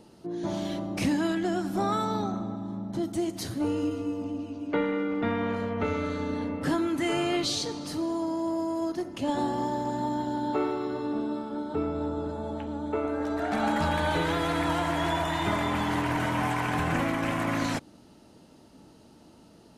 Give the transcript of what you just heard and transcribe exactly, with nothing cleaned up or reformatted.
Que le vent peut détruire comme des châteaux de cartes.